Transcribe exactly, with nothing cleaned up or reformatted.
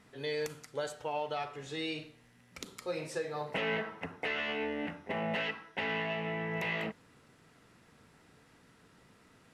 Noon, Les Paul, Doctor Z, clean signal.